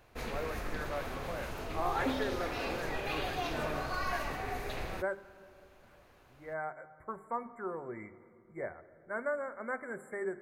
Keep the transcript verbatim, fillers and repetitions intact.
Why do I care about your plan? Uh, I care about your plan. That, yeah, perfunctorily, yeah. Now, no, no, I'm not going to say that